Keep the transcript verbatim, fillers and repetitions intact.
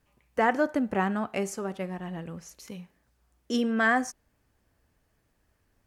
tarde o temprano eso va a llegar a la luz. Sí. Y más